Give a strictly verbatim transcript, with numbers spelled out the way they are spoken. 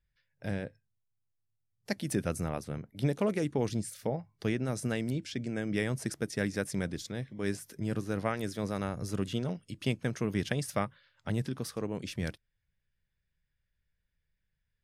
Taki cytat znalazłem. Ginekologia i położnictwo to jedna z najmniej przygnębiających specjalizacji medycznych, bo jest nierozerwalnie związana z rodziną i pięknem człowieczeństwa, a nie tylko z chorobą i śmiercią.